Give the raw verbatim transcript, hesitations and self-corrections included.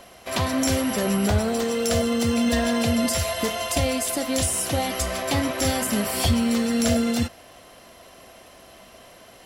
And in the moment, the taste of your sweat, and there's no future.